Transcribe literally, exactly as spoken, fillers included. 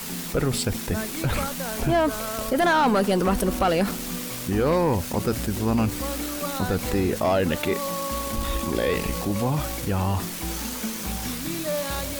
Perussetti. Joo. Ja tänä aamuakin on tapahtunut paljon. Joo, otettiin tota noin, otettiin ainakin leirikuvaa ja